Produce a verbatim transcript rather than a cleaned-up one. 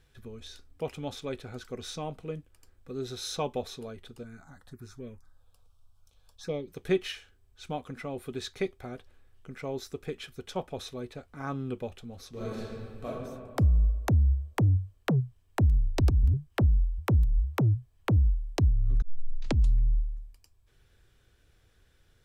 voice. Bottom oscillator has got a sample in, but there's a sub oscillator there active as well. So the pitch smart control for this kick pad controls the pitch of the top oscillator and the bottom oscillator, both.